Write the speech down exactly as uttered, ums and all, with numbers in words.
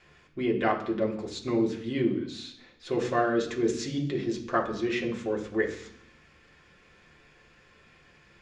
We adopted Uncle Snow's views, so far as to accede to his proposition forthwith.